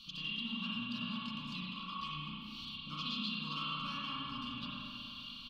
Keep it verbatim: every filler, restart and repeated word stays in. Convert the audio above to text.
Este tiene una linterna que por cierto no tengo. No sé si se podrá comprar en algún tienda.